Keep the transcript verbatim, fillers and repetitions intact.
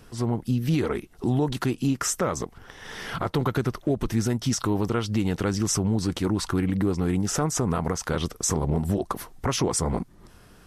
и верой, логикой и экстазом. О том, как этот опыт византийского возрождения отразился в музыке русского религиозного ренессанса, нам расскажет Соломон Волков. Прошу вас, Соломон.